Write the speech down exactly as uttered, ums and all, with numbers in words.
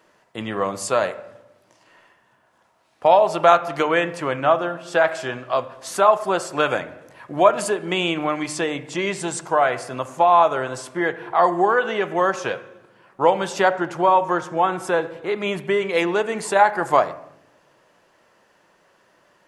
in your own sight. Paul's about to go into another section of selfless living. What does it mean when we say Jesus Christ and the Father and the Spirit are worthy of worship? Romans chapter twelve verse one said it means being a living sacrifice.